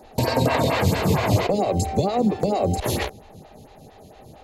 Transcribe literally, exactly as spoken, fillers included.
Bob's, Bob, Bob's.